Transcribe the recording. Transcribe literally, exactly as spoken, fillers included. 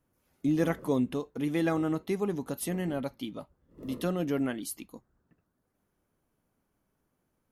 Il racconto rivela una notevole vocazione narrativa, di tono giornalistico.